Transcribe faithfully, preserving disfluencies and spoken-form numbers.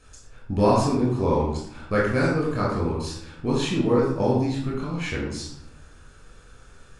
blossom enclosed, like that of Catullus, was she worth all these precautions?